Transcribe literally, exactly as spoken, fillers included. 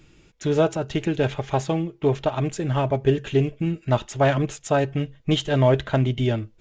Zusatzartikel der Verfassung durfte Amtsinhaber Bill Clinton nach zwei Amtszeiten nicht erneut kandidieren.